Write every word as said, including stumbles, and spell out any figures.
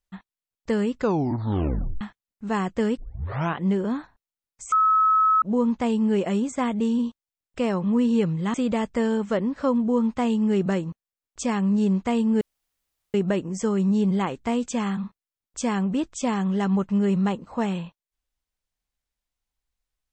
tới cầu và tới nữa. Buông tay người ấy ra đi. Kẻo nguy hiểm lắm. Siddhartha vẫn không buông tay người bệnh. Chàng nhìn tay người, người bệnh rồi nhìn lại tay chàng. Chàng biết chàng là một người mạnh khỏe.